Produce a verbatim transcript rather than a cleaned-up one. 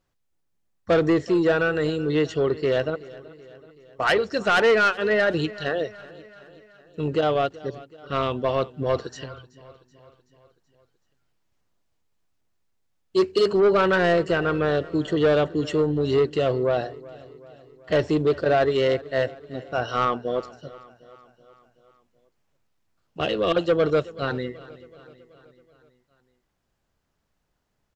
परदेसी जाना नहीं मुझे छोड़ के, आया था भाई। उसके सारे गाने यार हिट हैं, तुम क्या बात कर। हाँ बहुत बहुत अच्छे। एक एक वो गाना है, क्या नाम है, पूछो जरा पूछो मुझे क्या हुआ है, कैसी बेकरारी है कैसा। हाँ बहुत अच्छा भाई, बहुत जबरदस्त गाने।